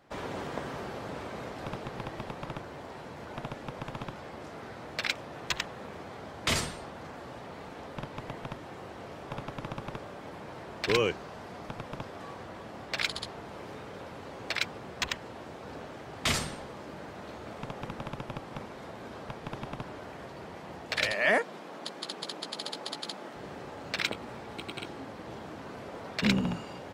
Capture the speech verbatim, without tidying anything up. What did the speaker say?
おい。え？うん。